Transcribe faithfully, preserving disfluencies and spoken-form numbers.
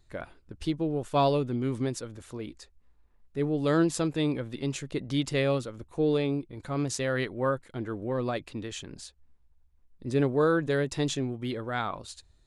The people will follow the movements of the fleet. They will learn something of the intricate details of the coaling and commissariat work under warlike conditions. And in a word, their attention will be aroused.